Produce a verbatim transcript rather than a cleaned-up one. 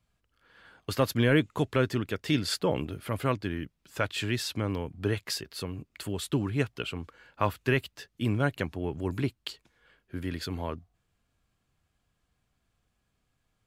Och stadsmiljöer är kopplade till olika tillstånd. Framförallt är det ju thatcherismen och Brexit som två storheter som har haft direkt inverkan på vår blick. Hur vi liksom har